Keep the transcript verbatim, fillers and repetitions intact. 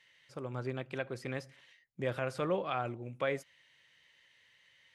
Solo más bien aquí la cuestión es viajar solo a algún país